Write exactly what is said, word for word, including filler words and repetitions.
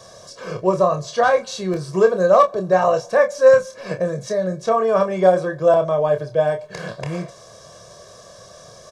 was on strike. She was living it up in Dallas, Texas, and in San Antonio. How many of you guys are glad my wife is back? I mean,